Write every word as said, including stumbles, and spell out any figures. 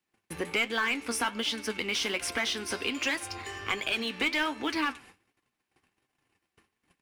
the deadline for submissions of initial expressions of interest, and any bidder would have